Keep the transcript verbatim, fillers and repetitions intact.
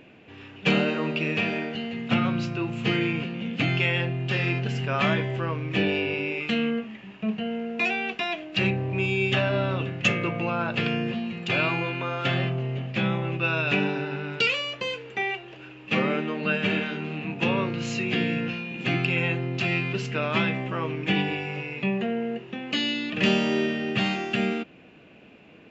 I don't care, I'm still free. You can't take the sky from me. Take me out to the black. Tell them I'm coming back. Burn the land, boil the sea. You can't take the sky from me.